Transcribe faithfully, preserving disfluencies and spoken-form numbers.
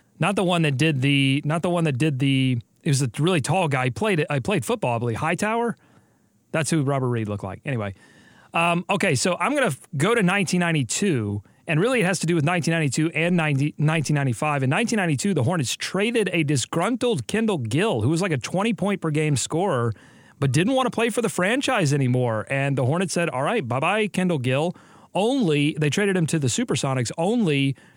Not the one that did the, not the one that did the, it was a really tall guy. He played, I played football, I believe. Hightower? That's who Robert Reed looked like. Anyway. Um, okay, so I'm going to go to nineteen ninety-two, and really it has to do with nineteen ninety-two and nineteen ninety-five. In nineteen ninety-two, the Hornets traded a disgruntled Kendall Gill, who was like a twenty-point-per-game scorer, but didn't want to play for the franchise anymore. And the Hornets said, all right, bye-bye, Kendall Gill. Only, they traded him to the Supersonics only